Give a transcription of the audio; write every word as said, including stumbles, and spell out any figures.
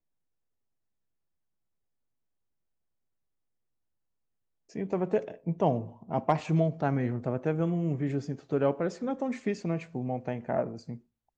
Sim, eu tava até. Então, a parte de montar mesmo, eu tava até vendo um vídeo assim, tutorial, parece que não é tão difícil, né? Tipo, montar em casa, assim.